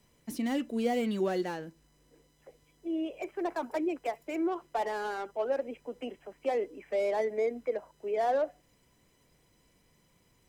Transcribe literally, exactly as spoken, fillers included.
Nacional Cuidar en Igualdad. Y es una campaña que hacemos para poder discutir social y federalmente los cuidados